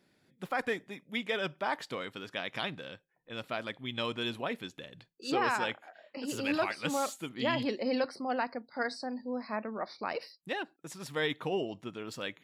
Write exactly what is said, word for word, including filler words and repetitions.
The fact that we get a backstory for this guy, kinda, in the fact like we know that his wife is dead. So yeah, it's like this he, is a bit heartless more, to me. Yeah, he he looks more like a person who had a rough life. Yeah, it's just very cold that there's like